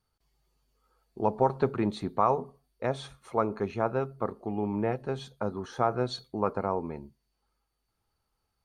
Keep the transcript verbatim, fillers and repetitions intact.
La porta principal és flanquejada per columnetes adossades lateralment.